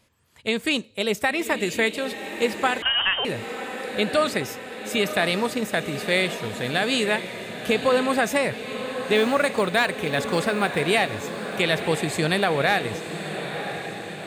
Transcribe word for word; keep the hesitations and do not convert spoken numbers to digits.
En fin, el estar insatisfechos es parte de la vida. Entonces, si estaremos insatisfechos en la vida, ¿qué podemos hacer? Debemos recordar que las cosas materiales, que las posiciones laborales,